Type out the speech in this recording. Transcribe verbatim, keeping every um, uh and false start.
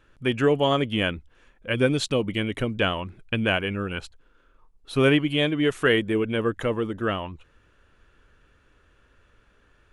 They drove on again, and then the snow began to come down, and that in earnest, so that he began to be afraid they would never cover the ground.